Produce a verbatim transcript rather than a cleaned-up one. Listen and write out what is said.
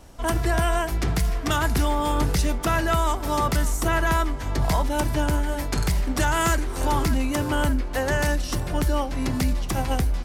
مردن مردم چه بلا به سرم آوردن، در خانه من عشق خدایی میکرد.